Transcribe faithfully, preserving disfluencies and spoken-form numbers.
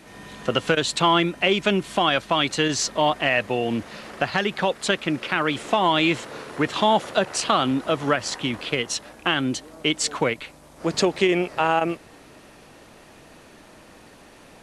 For the first time, Avon firefighters are airborne. The helicopter can carry five with half a tonne of rescue kit, and it's quick. We're talking um,